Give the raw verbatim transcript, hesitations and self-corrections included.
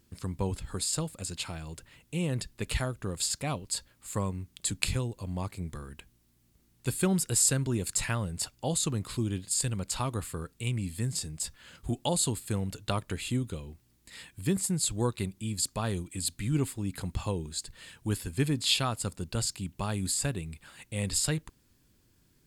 from both herself as a child and the character of Scout from To Kill a Mockingbird. The film's assembly of talent also included cinematographer Amy Vincent, who also filmed Doctor Hugo. Vincent's work in Eve's Bayou is beautifully composed, with vivid shots of the dusky bayou setting and cypress